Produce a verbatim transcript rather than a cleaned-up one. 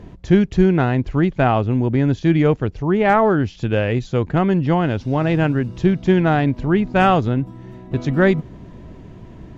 two two nine, three thousand. We'll be in the studio for three hours today, so come and join us. one eight hundred, two two nine, three thousand. It's a great